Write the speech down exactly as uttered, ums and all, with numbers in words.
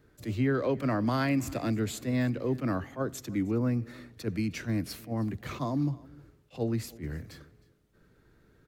To hear, open our minds to understand, open our hearts to be willing to be transformed. Come, Holy Spirit.